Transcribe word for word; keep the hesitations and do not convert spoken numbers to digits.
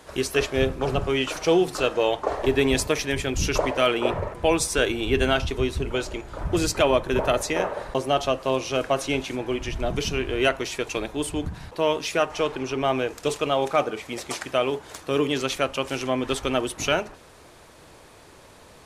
Jesteśmy, można powiedzieć, w czołówce, bo jedynie sto siedemdziesiąt trzy szpitali w Polsce i jedenaście w województwie lubelskim uzyskało akredytację. Oznacza to, że pacjenci mogą liczyć na wyższą jakość świadczonych usług. To świadczy o tym, że mamy doskonałą kadrę w Świdnickim Szpitalu. To również zaświadcza o tym, że mamy doskonały sprzęt.